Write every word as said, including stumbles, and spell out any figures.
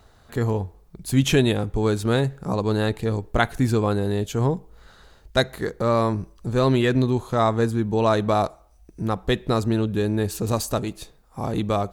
nejakého cvičenia, povedzme, alebo nejakého praktizovania niečoho, tak uh, veľmi jednoduchá vec by bola iba na pätnásť minút denne sa zastaviť a iba